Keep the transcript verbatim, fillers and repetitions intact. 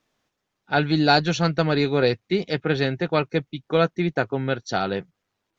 Al villaggio Santa Maria Goretti è presente qualche piccola attività commerciale.